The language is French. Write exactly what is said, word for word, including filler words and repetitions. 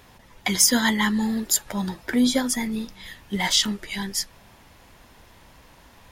Elle sera l'amante pendant plusieurs années de la Champions.